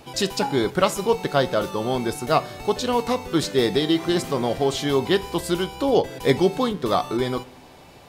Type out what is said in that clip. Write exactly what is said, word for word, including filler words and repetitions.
ちっちゃくプラスごって書いてあると思うんですが、こちらをタップしてデイリークエストの報酬をゲットするとごポイントが上の